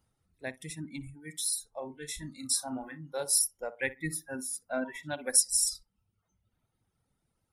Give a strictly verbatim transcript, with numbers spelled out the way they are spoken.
Lactation inhibits ovulation in some women, thus the practice has a rational basis.